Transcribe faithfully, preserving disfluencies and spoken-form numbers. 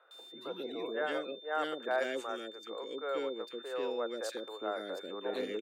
Ik zie dat hier, ja, ja, ja, bedrijven maken natuurlijk ook, ook, uh, wordt ook veel WhatsApp gebruikt door de